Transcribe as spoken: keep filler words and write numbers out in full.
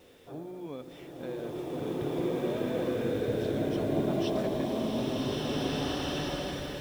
Ou heu, heu, j'entends marche très, très fort.